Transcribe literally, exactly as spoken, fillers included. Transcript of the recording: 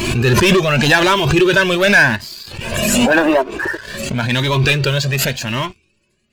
Del Piru, con el que ya hablamos. Piru, ¿qué tal? Muy buenas. Buenos días. Me imagino que contento, ¿no? Satisfecho, ¿no?